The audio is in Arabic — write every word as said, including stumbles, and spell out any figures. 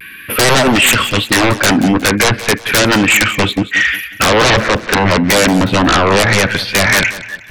فعلا الشيخ حسني هو كان متجسد فعلا الشيخ حسني، او رأفت الهجان مثلا، او يحيى في الساحر.